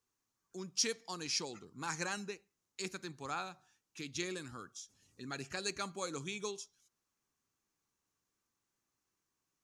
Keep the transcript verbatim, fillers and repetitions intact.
un chip on his shoulder más grande esta temporada que Jalen Hurts. El mariscal de campo de los Eagles